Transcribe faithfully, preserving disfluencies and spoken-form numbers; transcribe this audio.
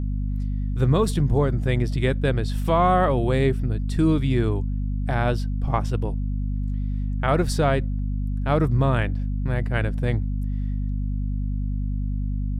The most important thing is to get them as far away from the two of you as possible. Out of sight, out of mind, that kind of thing.